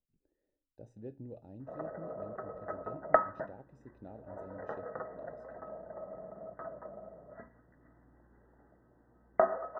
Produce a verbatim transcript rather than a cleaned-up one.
Das wird nur eintreten, wenn vom Präsidenten ein starkes Signal an seine Beschäftigten ausgeht.